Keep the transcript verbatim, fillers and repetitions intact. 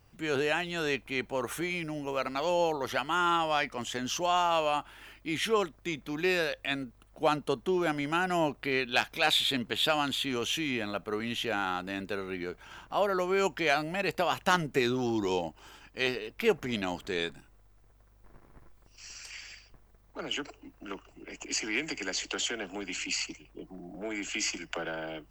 de año de que por fin un gobernador lo llamaba y consensuaba, y yo titulé en cuanto tuve a mi mano que las clases empezaban sí o sí en la provincia de Entre Ríos. Ahora lo veo que ANMER está bastante duro. Eh, ¿Qué opina usted? Bueno, yo lo, es evidente que la situación es muy difícil, es muy difícil para,